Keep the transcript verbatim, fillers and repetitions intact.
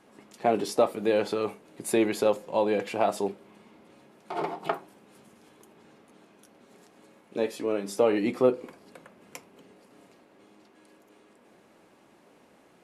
kind of just stuff it there so you can save yourself all the extra hassle. Next, you want to install your E-clip.